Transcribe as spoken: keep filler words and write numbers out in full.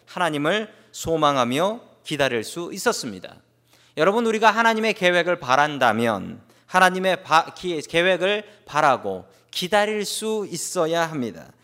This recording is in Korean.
하나님을 소망하며 기다릴 수 있었습니다. 여러분, 우리가 하나님의 계획을 바란다면 하나님의 바, 기, 계획을 바라고 기다릴 수 있어야 합니다.